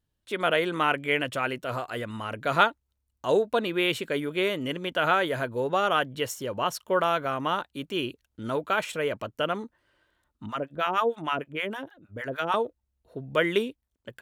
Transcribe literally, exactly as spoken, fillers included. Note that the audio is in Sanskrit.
पश्चिमरैल्मार्गेण चालितः अयं मार्गः औपनिवेशिकयुगे निर्मितः यः गोवाराज्यस्य वास्कोडगामा इति नौकाश्रयपत्तनं मर्गाव्मार्गेण बेळगाव् हुब्बळ्ळि